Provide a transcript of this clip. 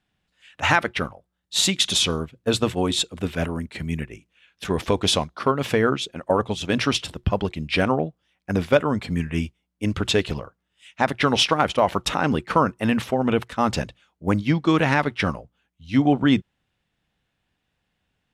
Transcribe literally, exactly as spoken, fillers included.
The Havoc Journal seeks to serve as the voice of the veteran community through a focus on current affairs and articles of interest to the public in general and the veteran community in particular. Havoc Journal strives to offer timely, current, and informative content. When you go to Havoc Journal, you will read